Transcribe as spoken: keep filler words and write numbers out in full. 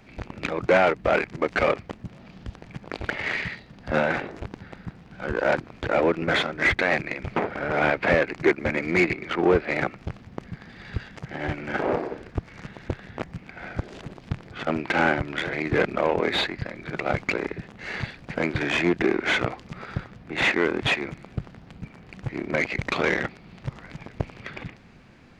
No doubt about it, because uh, I, I, I wouldn't misunderstand him. Uh, I've had a good many meetings with him, and uh, sometimes he doesn't always see things like the things as you do. So be sure that you you make it clear.